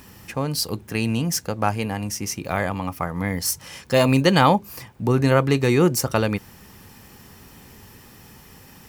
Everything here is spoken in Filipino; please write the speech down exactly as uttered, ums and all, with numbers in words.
og trainings kabahin aning C C R ang mga farmers. Kaya ang Mindanao vulnerable gayud sa kalamidad.